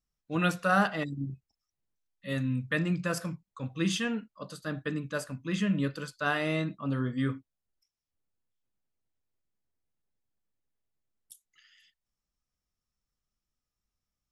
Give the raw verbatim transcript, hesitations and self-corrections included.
Uno está en, en pending task com- completion, otro está en pending task completion y otro está en under review.